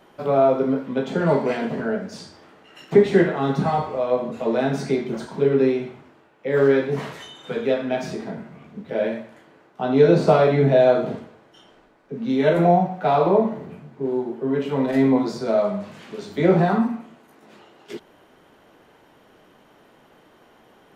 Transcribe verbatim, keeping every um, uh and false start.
Uh, the maternal grandparents, pictured on top of a landscape that's clearly arid, but yet Mexican, okay? On the other side you have Guillermo Kahlo, whose original name was, um, was Wilhelm.